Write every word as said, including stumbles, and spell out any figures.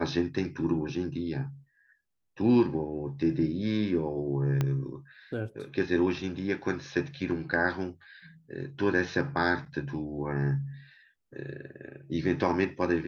a gente tem turbo hoje em dia. Turbo, ou T D I, ou... Uh, quer dizer, hoje em dia, quando se adquire um carro, uh, toda essa parte do... Uh, uh, eventualmente pode